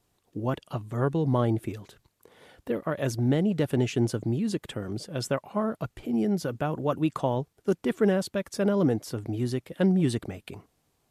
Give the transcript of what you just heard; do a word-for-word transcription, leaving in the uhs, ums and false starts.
What a verbal minefield. There are as many definitions of music terms as there are opinions about what we call the different aspects and elements of music and music making.